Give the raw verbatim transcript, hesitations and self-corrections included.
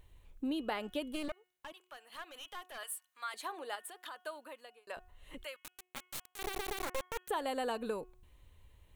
मी बँकेत गेले आणि पंधरा मिनिटातच माझ्या मुलाचं खातं उघडलं गेलं. तेव्हा चालायला लागलो.